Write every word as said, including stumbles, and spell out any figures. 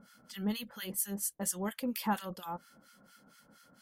in many places as a working cattle dog.